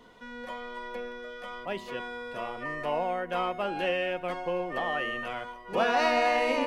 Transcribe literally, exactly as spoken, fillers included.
I shipped on board of a Liverpool liner, way